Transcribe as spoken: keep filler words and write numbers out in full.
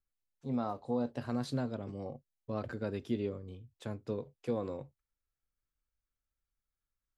今こうやって話しながらもワークができるように、ちゃんと今日の